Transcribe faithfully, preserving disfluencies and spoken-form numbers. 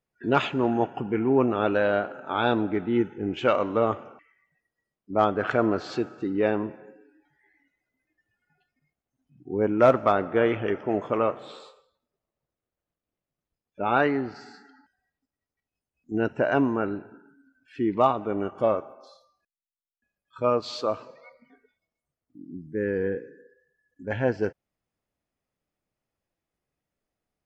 نحن مقبلون على عام جديد إن شاء الله بعد خمس ست أيام، والأربع الجاي هيكون خلاص. فعايز نتأمل في بعض نقاط خاصة بهذا